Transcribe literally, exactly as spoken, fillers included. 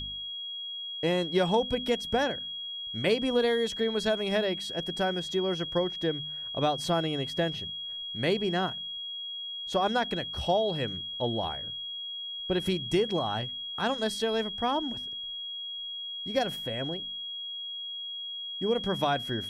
And you hope it gets better. Maybe Ladarius Green was having headaches at the time the Steelers approached him about signing an extension. Maybe not. So I'm not going to call him a liar. But if he did lie, I don't necessarily have a problem with it. You got a family. You want to provide for your